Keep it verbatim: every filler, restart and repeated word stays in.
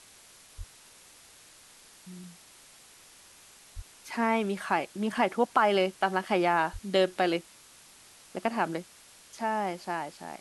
อืมใช่มีขายมีขายทั่วไปเลยตามร้านขายยาเดินไปเลยแล้วก็ถามเลยใช่ใช่ใช่